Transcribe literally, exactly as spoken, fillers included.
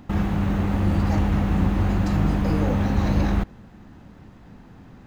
คุยกันจะมีประโยชน์อะไรอ่ะ